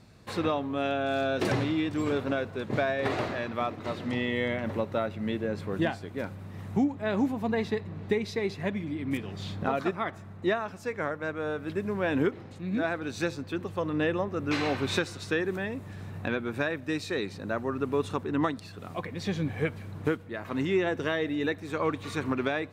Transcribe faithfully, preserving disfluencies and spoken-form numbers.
Amsterdam, uh, zeg maar hier doen we vanuit de Pijp en Watergasmeer en Plantage Midden enzovoort. Ja. Stuk, ja. Hoe, uh, hoeveel van deze D C's hebben jullie inmiddels? Nou, dat gaat dit, hard. Ja, gaat zeker hard. We hebben, dit noemen we een hub. Mm-hmm. Daar hebben we er zesentwintig van in Nederland. Daar doen we ongeveer zestig steden mee. En we hebben vijf D C's en daar worden de boodschappen in de mandjes gedaan. Oké, okay, dit is dus een hub. Hub, ja. Van hieruit rijden die elektrische autootjes zeg maar de wijk